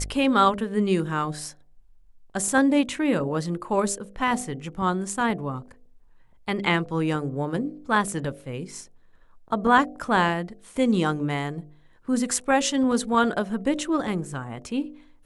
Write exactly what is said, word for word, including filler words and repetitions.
came out of the new house. A Sunday trio was in course of passage upon the sidewalk. An ample young woman, placid of face, a black-clad, thin young man, whose expression was one of habitual anxiety,